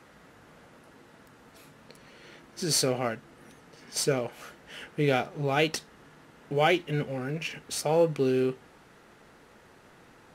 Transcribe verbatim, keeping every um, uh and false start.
This is so hard. So we got light white and orange, solid blue,